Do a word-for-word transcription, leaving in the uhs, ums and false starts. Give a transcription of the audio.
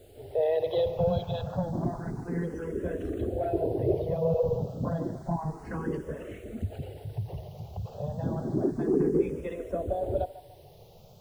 And again, Boyd and Cold Harbor cleared through fence twelve, the yellow Frank Farm giant fish. And now it's with fence fifteen getting himself off it up.